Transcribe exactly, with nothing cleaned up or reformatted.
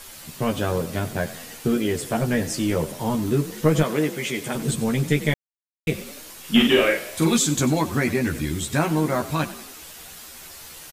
Prajal Gantak, who is founder and C E O of OnLoop. Prajal, really appreciate your time this morning. Take care. You do it. To listen to more great interviews, download our podcast.